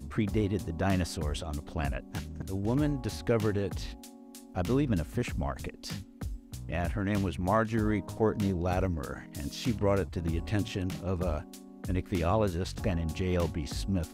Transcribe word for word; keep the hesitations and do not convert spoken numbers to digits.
predated the dinosaurs on the planet. The woman discovered it, I believe, in a fish market. And her name was Marjorie Courtney Latimer, and she brought it to the attention of a, an ichthyologist, guy named J L B Smith.